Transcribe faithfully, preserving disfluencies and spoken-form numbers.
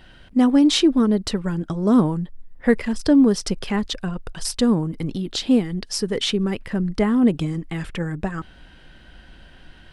Now when she wanted to run alone, her custom was to catch up a stone in each hand so that she might come down again after a bound.